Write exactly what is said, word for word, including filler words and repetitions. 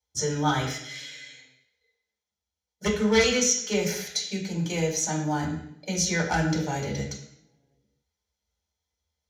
in life. The greatest gift you can give someone is your undivided